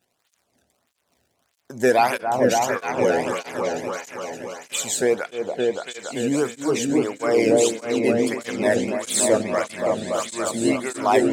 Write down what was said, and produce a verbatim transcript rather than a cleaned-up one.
that I had pushed her away. She said, you have pushed me away and needed to connect with somebody. She was eager like